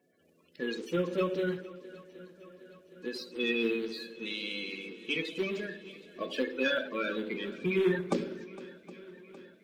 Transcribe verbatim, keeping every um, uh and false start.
There's the fill filter. This is the heat exchanger. I'll check that while I look it in here.